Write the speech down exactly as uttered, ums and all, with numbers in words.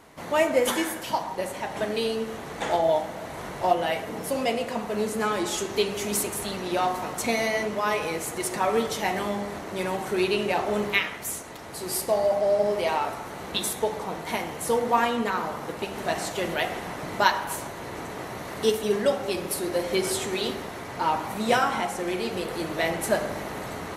Why there's this talk that's happening, or or like so many companies now is shooting three sixty V R content? Why is Discovery Channel, you know, creating their own apps to store all their bespoke content? So why now? The big question, right? But if you look into the history, uh, V R has already been invented